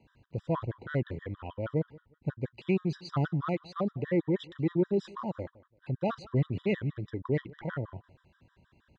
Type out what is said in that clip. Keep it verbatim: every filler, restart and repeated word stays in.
The father told him, however, that the king's son might someday wish to be with his father, and thus bring him into great peril.